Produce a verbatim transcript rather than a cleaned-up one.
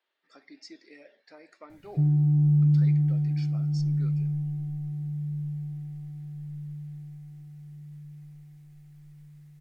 praktiziert er Taekwondo und trägt dort den schwarzen Gürtel.